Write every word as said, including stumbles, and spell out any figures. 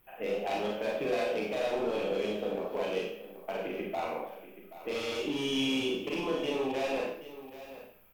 eh, a nuestra ciudad en cada uno de los eventos en los cuales participamos. Eh, y Primo tiene un gran